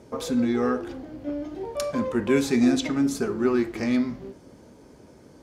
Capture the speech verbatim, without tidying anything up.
in New York and producing instruments that really came